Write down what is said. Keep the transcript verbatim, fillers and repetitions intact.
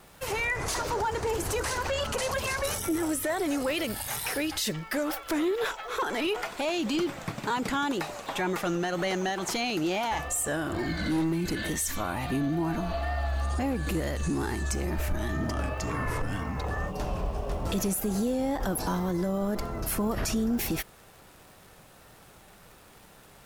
Here, Alpha One to base. Do you copy? Can anyone hear me? Now, is that any way to greet your girlfriend, honey? Hey, dude. I'm Connie, drummer from the metal band Metal Chain, yeah. So, you made it this far, have you, mortal? Very good, my dear friend. My dear friend. It is the year of our Lord, fourteen fifty.